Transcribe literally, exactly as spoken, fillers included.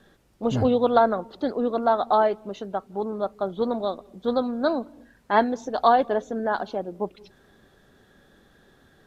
Muş Uyg'urlarning, bütün Uyg'urlarga oid mushundaq bo'linayotgan zulmga, zulmning hammasiga oid rasmlar o'sha yerda bo'lib ketdi.